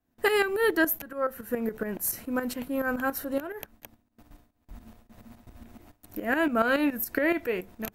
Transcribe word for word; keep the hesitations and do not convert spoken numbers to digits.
Hey, I'm gonna dust the door for fingerprints. You mind checking around the house for the owner? Yeah, I mind. It's creepy. No